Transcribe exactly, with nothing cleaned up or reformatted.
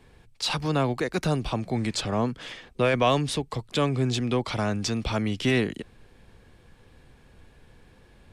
차분하고 깨끗한 밤 공기처럼 너의 마음속 걱정 근심도 가라앉은 밤이길.